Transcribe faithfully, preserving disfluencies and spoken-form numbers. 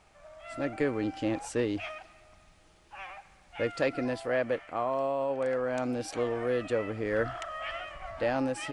It's not good when you can't see. They've taken this rabbit all the way around this little ridge over here, down this hill.